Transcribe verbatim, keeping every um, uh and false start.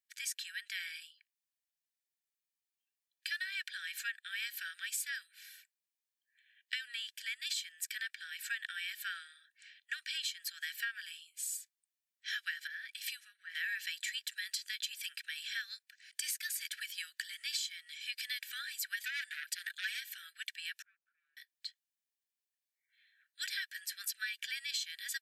this Q and A. Can I apply for an I F R myself? Only clinicians can apply for an I F R, not patients or their families. However, if you're aware of a treatment that you think may help, discuss it with your clinician who can advise whether or not an I F R would be appropriate. What happens once my clinician has